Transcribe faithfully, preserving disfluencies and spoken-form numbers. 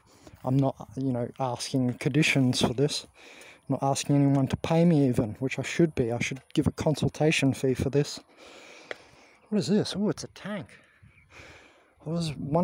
I'm not, you know, asking conditions for this. I'm not asking anyone to pay me even, which I should be. I should give a consultation fee for this. What is this? Oh, it's a tank. I was wondering